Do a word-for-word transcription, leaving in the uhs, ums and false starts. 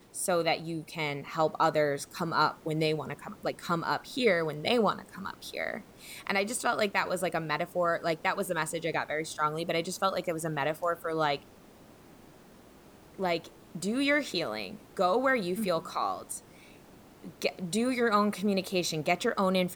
so that you can help others come up when they want to come, like come up here when they want to come up here. And I just felt like that was like a metaphor. Like that was the message I got very strongly, but I just felt like it was a metaphor for like, like do your healing, go where you feel called, get, do your own communication, get your own information.